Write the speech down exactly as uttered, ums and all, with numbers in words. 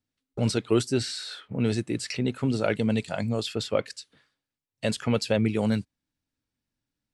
Unser größtes Universitätsklinikum, das Allgemeine Krankenhaus, versorgt eins Komma zwei Millionen